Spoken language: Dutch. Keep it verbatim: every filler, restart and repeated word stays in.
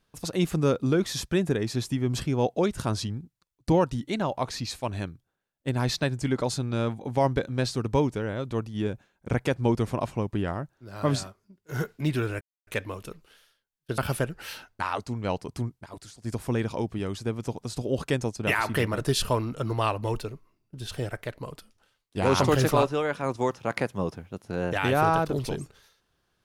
Dat was een van de leukste sprintraces die we misschien wel ooit gaan zien. Door die inhaalacties van hem. En hij snijdt natuurlijk als een uh, warm be- mes door de boter. Hè, door die uh, raketmotor van afgelopen jaar. Nou, maar ja. z- Niet door de raketmotor. Dus ga verder. Nou, toen wel. Toen, nou, toen stond hij toch volledig open, Joost. Dat, hebben we toch, dat is toch ongekend dat we daar Ja, oké, okay, maar het is gewoon een normale motor. Het is geen raketmotor. Ja, Joost stoort zich wel heel erg aan het woord raketmotor. Dat, uh... Ja, ja, dat onzin.